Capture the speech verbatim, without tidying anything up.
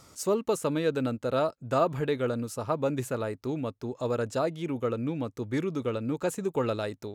ಸ್ವಲ್ಪ ಸಮಯದ ನಂತರ, ದಾಭಡೆಗಳನ್ನು ಸಹ ಬಂಧಿಸಲಾಯಿತು ಮತ್ತು ಅವರ ಜಾಗೀರುಗಳನ್ನು ಮತ್ತು ಬಿರುದುಗಳನ್ನು ಕಸಿದುಕೊಳ್ಳಲಾಯಿತು.